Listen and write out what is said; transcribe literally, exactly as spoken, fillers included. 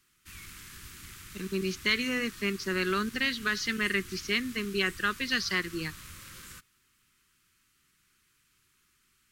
El Ministeri de Defensa de Londres va ser més reticent d'enviar tropes a Sèrbia.